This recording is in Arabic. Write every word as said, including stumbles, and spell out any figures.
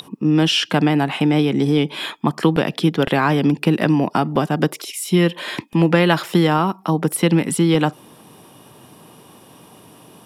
مش كمان الحماية اللي هي مطلوبة أكيد والرعاية من كل أم وأب، وقتها بتصير مبالغ فيها أو بتصير مأزية